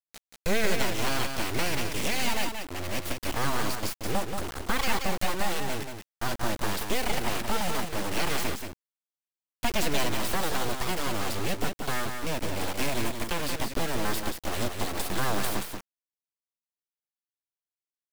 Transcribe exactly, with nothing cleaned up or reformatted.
Yhden jälkeen meininki jälleen, meni itsekin rauhallisesti nukkumaan. Paria tuntia myöhemmin alkoi taas hirveä painottelu heräsi. Tekisi mieli mennä sanomaan, mutta hän haluaisi nypottaa. Mietin vielä eilen, että kävisikö purun laskusta juttelemassa rauhassa.